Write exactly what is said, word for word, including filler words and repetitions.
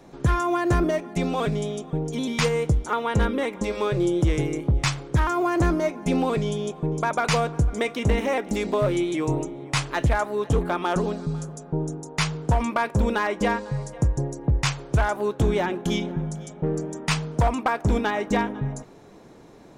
I wanna make the money, yeah. I wanna make the money, yeah. I wanna make the money. Baba God, make it help the boy, yo. I travel to Cameroon, come back to Niger. Travel to Yankee, come back to Niger.